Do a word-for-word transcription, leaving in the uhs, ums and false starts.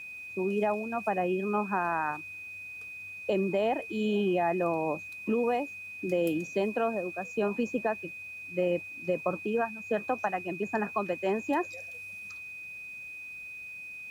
subir a uno para irnos a EMDER y a los clubes de, y centros de educación física que, de, deportivas, ¿no es cierto?, para que empiecen las competencias.